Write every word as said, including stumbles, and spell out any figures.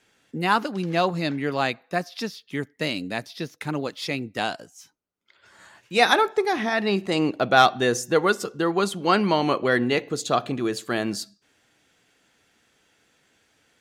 now that we know him, you're like, that's just your thing. That's just kind of what Shane does. Yeah, I don't think I had anything about this. There was there was one moment where Nick was talking to his friends